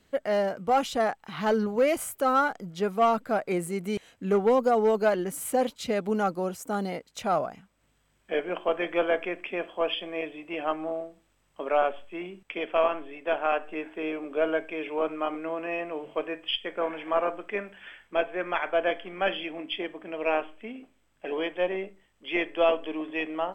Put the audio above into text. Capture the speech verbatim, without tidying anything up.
باشه هلوستا جواکا ازیدی لوگا وگا لسر چبونا گورستان چاوه اوی خود گلکت کیف خوش نزیدی همو براستی کیف آن زیده هاتیتی ام گلک جوان ممنونن و خودت تشتکا ونج مرة بکن مدوی معبدکی مجی هون چه بکن براستی الوی داری جید دواو دروزین ما